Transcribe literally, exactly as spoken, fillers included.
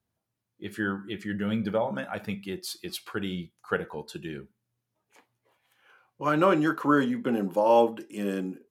if you're if you're doing development, I think it's it's pretty critical to do. Well, I know in your career you've been involved in